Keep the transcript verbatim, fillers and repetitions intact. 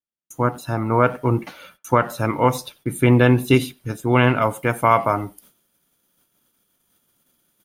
Pforzheim-Nord und Pforzheim-Ost befinden sich Personen auf der Fahrbahn.